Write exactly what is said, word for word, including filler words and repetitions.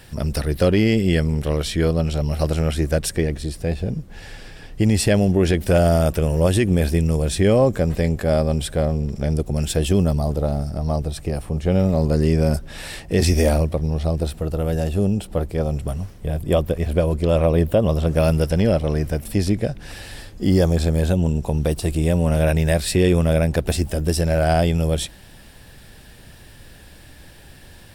amb territori i en relació doncs, amb les altres universitats que ja existeixen. Iniciem un projecte tecnològic més d'innovació, que entenc que, doncs, que hem de començar junt amb, altre, amb altres que ja funcionen. El de Lleida és ideal per nosaltres per treballar junts, perquè doncs, bueno, ja, ja, ja es veu aquí la realitat, nosaltres encara hem de tenir la realitat física, i a més a més, amb un, com veig aquí, amb una gran inèrcia i una gran capacitat de generar innovació.